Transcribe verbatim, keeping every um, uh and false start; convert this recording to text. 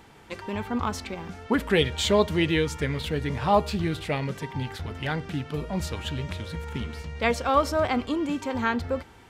Bühne from Austria. We've created short videos demonstrating how to use drama techniques with young people on socially inclusive themes. There's also an in-detail handbook